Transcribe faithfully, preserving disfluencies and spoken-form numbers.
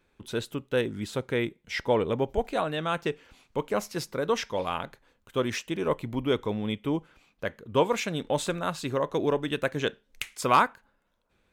cestu tej vysokej školy. Lebo pokiaľ nemáte, pokiaľ ste stredoškolák, ktorý štyri roky buduje komunitu, tak dovršením osemnásť rokov urobíte také, že cvak